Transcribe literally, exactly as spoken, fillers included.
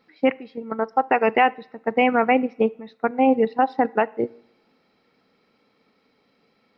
ERPis ilmunud fotoga Teaduste Akadeemia välisliikmest Cornelius Hasselbladtist.